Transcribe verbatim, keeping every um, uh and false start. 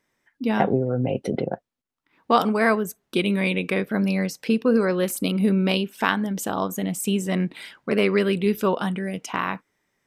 yeah. that we were made to do it. Well, and where I was getting ready to go from there is people who are listening who may find themselves in a season where they really do feel under attack.